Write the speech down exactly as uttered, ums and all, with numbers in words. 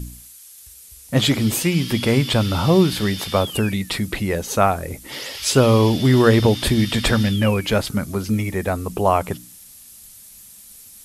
As you can see, the gauge on the hose reads about thirty-two P S I, so we were able to determine no adjustment was needed on the block.